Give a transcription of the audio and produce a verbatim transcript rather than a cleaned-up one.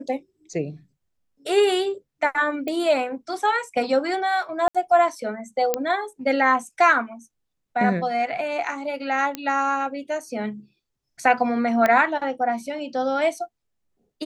Sí. Y también, tú sabes que yo vi una, unas decoraciones de unas de las camas para Ujú. poder eh, arreglar la habitación, o sea, como mejorar la decoración y todo eso.